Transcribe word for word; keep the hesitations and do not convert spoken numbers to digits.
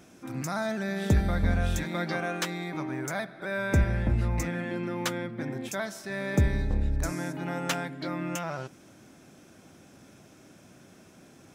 Miley, if I gotta leave, if I gotta leave, I'll be right back. Hit it in the whip, in the tri-state. Tell me if I like I'm lost.